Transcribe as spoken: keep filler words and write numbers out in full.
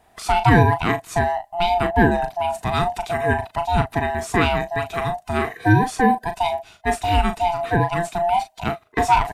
Så jag att mina barn åtminstone inte kan ha ett begrep och säga att man kan inte ha saker och ting. Jag ska hela tiden ha ganska mycket.